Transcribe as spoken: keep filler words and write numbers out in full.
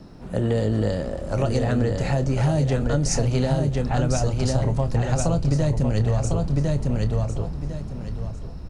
الرأي العام الاتحادي هاجم أمس الهلال على بعض التصرفات اللي حصلت بداية من أدوار حصلت بداية من أدوار